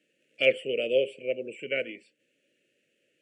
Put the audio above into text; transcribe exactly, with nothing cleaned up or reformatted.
Els oradors revolucionaris.